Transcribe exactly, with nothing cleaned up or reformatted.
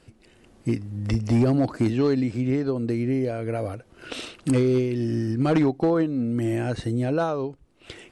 Y, digamos que yo elegiré dónde iré a grabar. El Mario Cohen me ha señalado